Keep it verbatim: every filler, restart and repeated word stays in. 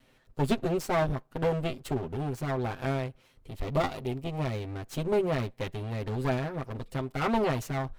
tổ chức đứng sau hoặc cái đơn vị chủ đứng đằng sau là ai thì phải đợi đến cái ngày mà chín mươi ngày kể từ ngày đấu giá hoặc là một trăm tám mươi ngày sau